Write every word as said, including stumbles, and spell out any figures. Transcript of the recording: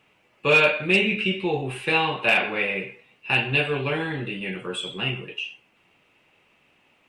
But maybe people who felt that way had never learned a universal language.